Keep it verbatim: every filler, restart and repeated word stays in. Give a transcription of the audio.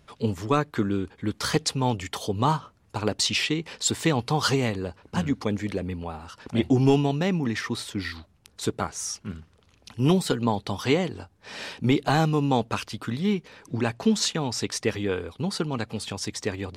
On voit que le, le traitement du trauma par la psyché se fait en temps réel, pas mmh. du point de vue de la mémoire, mais oui. au moment même où les choses se jouent, se passent. Mmh. Non seulement en temps réel, mais à un moment particulier où la conscience extérieure, non seulement la conscience extérieure